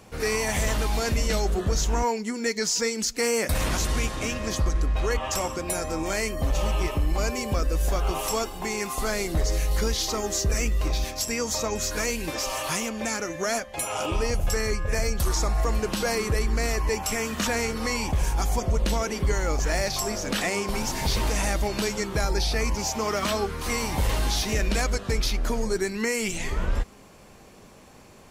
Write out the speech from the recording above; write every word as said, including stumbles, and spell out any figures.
There, hand the money over. What's wrong? You niggas seem scared. I speak English, but the brick talk another language. We getting money, motherfucker. Fuck being famous. Kush so stankish, still so stainless. I am not a rapper. I live very dangerous. I'm from the Bay. They mad they can't tame me. I fuck with party girls, Ashley's and Amy's. She can have on million dollar shades and snort a whole key. She'll never think she cooler than me.